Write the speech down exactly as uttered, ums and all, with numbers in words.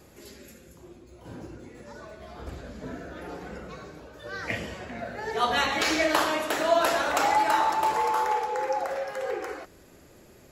Y'all back in here? Let's make some noise.